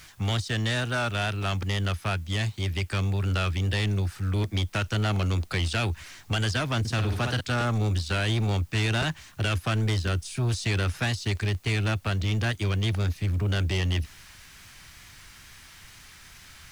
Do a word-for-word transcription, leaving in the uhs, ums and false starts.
Mentionnaire raha lambonena Fabien eveka morondava indray no filoha mitatana manomboka izao. Manazava antsara ho fantatra momby izay mompera raha fanomezatsoa Séraphin sekretera mpandrindra eo anivon'ny fivoronam-be any